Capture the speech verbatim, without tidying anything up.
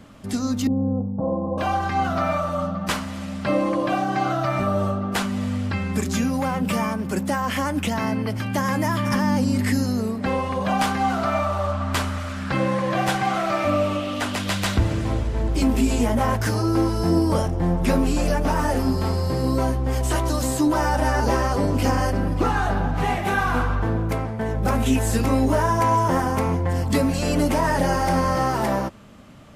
Perjuangkan, pertahankan tanah airku. Impian aku gemilang baru, satu suara laungkan. Bangkit semua demi negara.